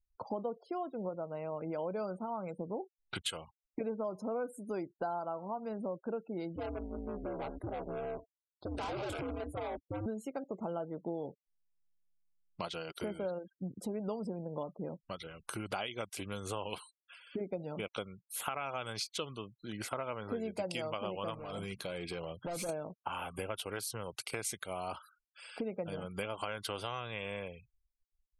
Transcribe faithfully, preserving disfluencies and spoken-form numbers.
걷어 키워준 거잖아요. 이 어려운 상황에서도. 그쵸. 그래서 저럴 수도 있다라고 하면서 그렇게 얘기하는 분들도 많더라고요. 좀 나이가 들면서 보는 시각도 달라지고. 맞아요. 그, 그래서 재밌, 너무 재밌는 것 같아요. 맞아요. 그 나이가 들면서 그러니까요. 약간 살아가는 시점도 살아가면서 느낀 바가 워낙 많으니까 이제 막 맞아요. 아 내가 저랬으면 어떻게 했을까. 그러니까요. 아니면 내가 과연 저 상황에